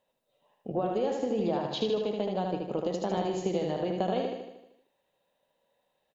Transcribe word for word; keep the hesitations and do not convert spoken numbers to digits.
Guardia Zibila atxiloketengatik protestan ari ziren herritarrei